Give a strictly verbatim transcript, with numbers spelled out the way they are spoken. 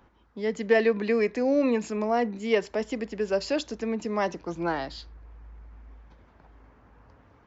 Я тебя люблю, и ты умница, молодец. Спасибо тебе за все, что ты математику знаешь.